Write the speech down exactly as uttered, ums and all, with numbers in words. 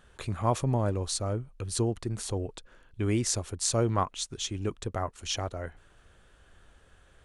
Walking half a mile or so, absorbed in thought, Louise suffered so much that she looked about for Shadow.